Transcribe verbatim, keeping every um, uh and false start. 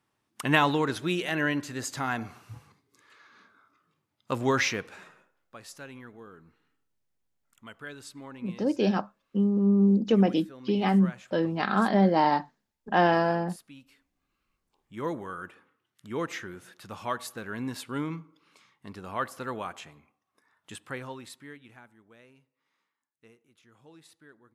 And now, Lord, as we enter into this time of worship by studying your word, my prayer this morning is Tụi chị học um, chung mà chị chuyên Anh từ nhỏ nên là uh, speak your word, your truth to the hearts that are in this room and to the hearts that are watching. Just pray, Holy Spirit, you'd have your way. That it's your Holy Spirit working